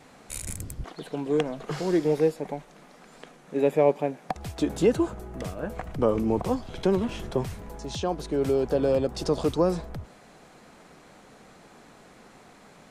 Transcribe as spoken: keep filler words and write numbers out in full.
C'est ce qu'on me veut là. Oh les gonzesses, attends. Les affaires reprennent. Tu y es toi? Bah ouais. Bah moi pas, putain la vache. Attends. C'est chiant parce que t'as la, la petite entretoise.